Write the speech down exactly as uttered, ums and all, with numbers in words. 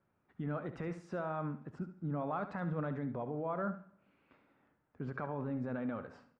You know, it tastes, um, it's, you know, a lot of times when I drink bubble water, there's a couple of things that I notice.